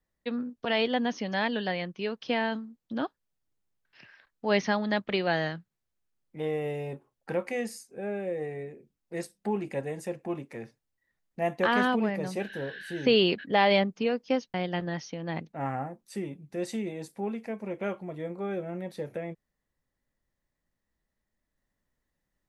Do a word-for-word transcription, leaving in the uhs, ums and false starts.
Em, Por ahí la nacional o la de Antioquia, ¿no? ¿O esa una privada? Eh, creo que es, eh, es pública, deben ser públicas. La de Antioquia es Ah, pública, bueno, ¿cierto? Sí. sí, la de Antioquia es la de la nacional. Ajá, sí. Entonces sí, es pública porque claro, como yo vengo de una universidad también